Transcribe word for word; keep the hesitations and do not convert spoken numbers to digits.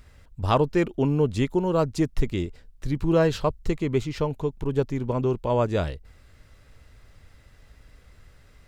ভারতের অন্য যে কোনও রাজ্যের থেকে ত্রিপুরায় সবথেকে বেশি সংখ্যক প্রজাতির বাঁদর পাওয়া যায়।